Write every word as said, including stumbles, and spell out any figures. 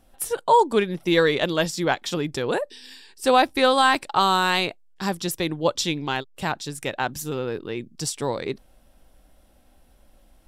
It's all good in theory unless you actually do it. So I feel like I have just been watching my couches get absolutely destroyed.